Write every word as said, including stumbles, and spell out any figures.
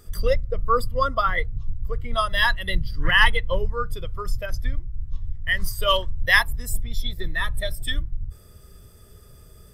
click the first one by clicking on that and then drag it over to the first test tube. And so that's this species in that test tube.